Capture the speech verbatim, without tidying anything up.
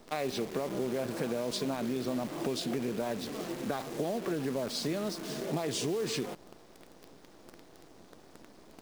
O próprio governo federal sinaliza na possibilidade da compra de vacinas, mas hoje